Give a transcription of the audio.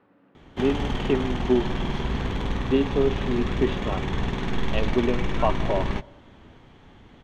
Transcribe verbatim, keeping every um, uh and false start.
Lim Kim Boon, Dato Sri Krishna, and William Farquhar.